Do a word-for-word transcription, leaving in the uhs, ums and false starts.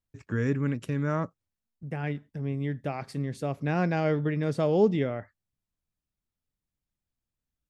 fifth grade when it came out. Now, I mean, you're doxing yourself now. Now everybody knows how old you are.